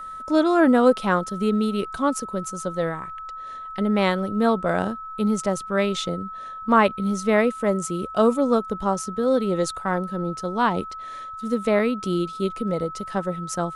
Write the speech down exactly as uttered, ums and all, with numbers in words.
little or no account of the immediate consequences of their act, and a man like Milburgh, in his desperation, might, in his very frenzy, overlook the possibility of his crime coming to light through the very deed he had committed to cover himself